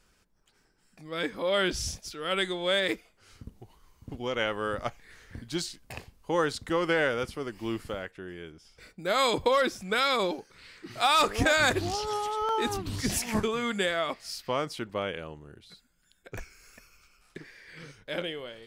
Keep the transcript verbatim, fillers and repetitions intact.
My horse, it's running away. Whatever. I, just, horse, go there. That's where the glue factory is. No, horse, no. Oh, gosh. It's, it's glue now. Sponsored by Elmer's. Anyway.